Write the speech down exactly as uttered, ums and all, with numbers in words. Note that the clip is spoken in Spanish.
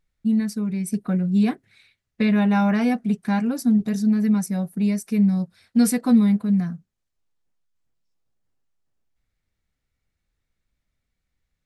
páginas sobre psicología, pero a la hora de aplicarlo son personas demasiado frías que no, no se conmueven con nada.